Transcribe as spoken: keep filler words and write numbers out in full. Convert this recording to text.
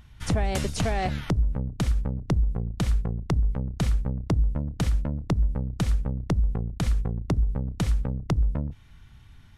Betray, betray.